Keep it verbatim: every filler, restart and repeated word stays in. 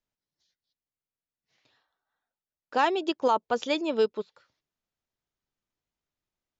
камеди клаб последний выпуск